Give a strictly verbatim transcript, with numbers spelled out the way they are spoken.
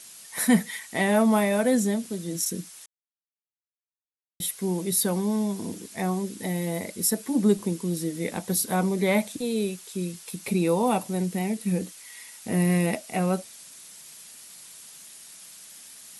É o maior exemplo disso. Tipo, isso é um, é um, é, isso é público, inclusive. A, pesso- a mulher que, que, que criou a Planned Parenthood, é, ela